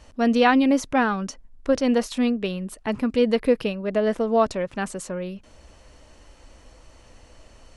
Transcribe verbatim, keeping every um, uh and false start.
When the onion is browned, put in the string beans and complete the cooking with a little water if necessary.